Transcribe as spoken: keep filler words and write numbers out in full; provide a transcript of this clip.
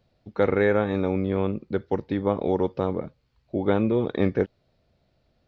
su carrera en la Unión Deportiva Orotava, jugando en Tercera.